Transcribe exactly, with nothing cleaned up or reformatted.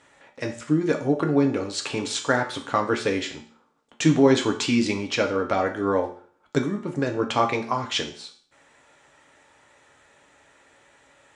and through the open windows came scraps of conversation. Two boys were teasing each other about a girl. A group of men were talking auctions.